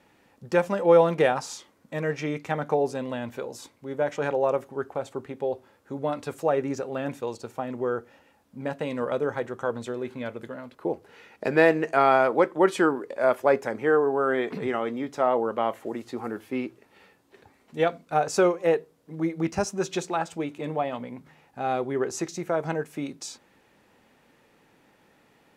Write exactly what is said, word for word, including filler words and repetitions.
Definitely oil and gas, energy, chemicals, and landfills. We've actually had a lot of requests for people who want to fly these at landfills to find where methane or other hydrocarbons are leaking out of the ground. Cool. And then uh, what, what's your uh, flight time? Here we're, you know, in Utah, we're about forty-two hundred feet. Yep. Uh, so it, we, we tested this just last week in Wyoming. Uh, we were at sixty-five hundred feet.